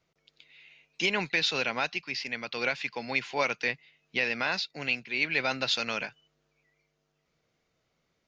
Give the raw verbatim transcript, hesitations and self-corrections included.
Tiene un peso dramático y cinematográfico muy fuerte, y además una increíble banda sonora.